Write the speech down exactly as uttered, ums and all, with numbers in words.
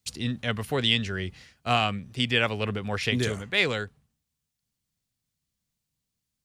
in, uh, before the injury, um, he did have a little bit more shake yeah. to him at Baylor.